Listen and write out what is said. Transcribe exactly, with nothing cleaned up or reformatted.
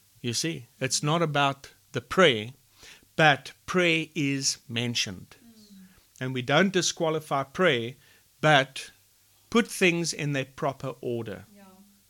You see, it's not about the prayer, but prayer is mentioned. Mm. And we don't disqualify prayer, but put things in their proper order. Yeah.